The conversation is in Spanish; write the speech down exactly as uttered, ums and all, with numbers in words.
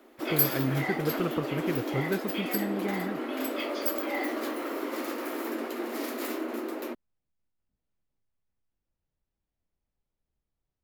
Pero al inicio te muestran los personajes y después de eso te enseñan lo que van a ver.